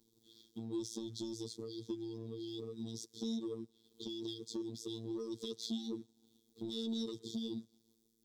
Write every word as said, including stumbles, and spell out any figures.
We see Jesus walking away on his kingdom. He down to him saying, "Lord, that's you. Command me to come."